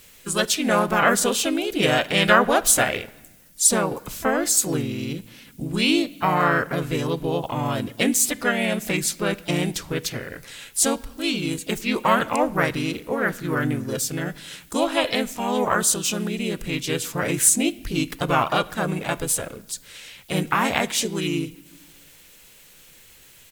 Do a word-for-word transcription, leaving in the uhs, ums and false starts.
is let you know about our social media and our website. So firstly, we are available on Instagram, Facebook, and Twitter. So please, if you aren't already, or if you are a new listener, go ahead and follow our social media pages for a sneak peek about upcoming episodes. And I actually